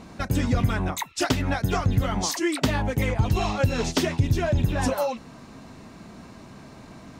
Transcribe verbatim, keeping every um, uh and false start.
To your manner, chatting that done grammar. Street navigator, bottomless, check your journey planner. To all